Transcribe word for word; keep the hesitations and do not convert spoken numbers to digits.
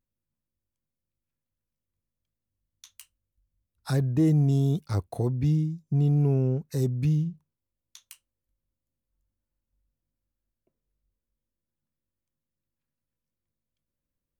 Adé ni àkọ́bí nínú ẹbí.